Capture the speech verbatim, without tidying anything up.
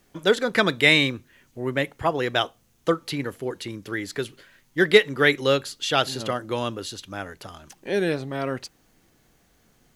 There's going to come a game where we make probably about thirteen or fourteen threes because you're getting great looks. Shots just yeah. aren't going, but it's just a matter of time. It is a matter of time.